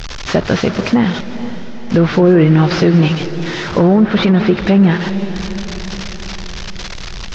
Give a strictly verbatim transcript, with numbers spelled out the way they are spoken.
sätta sig på knä. Då får du din avsugning och hon får sina fickpengar.